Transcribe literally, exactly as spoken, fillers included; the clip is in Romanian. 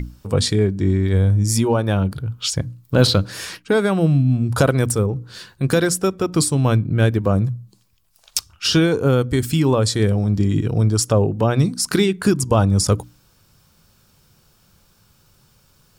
Așa de ziua neagră, știi? Așa. Și eu aveam un carnețel în care stă toată suma mea de bani și pe fila aceea unde, unde stau banii scrie câți bani să